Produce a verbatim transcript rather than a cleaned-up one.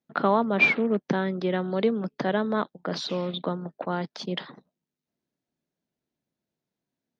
Umwaka w'amashuri utangira muri Mutarama ugasozwa mu Ukwakira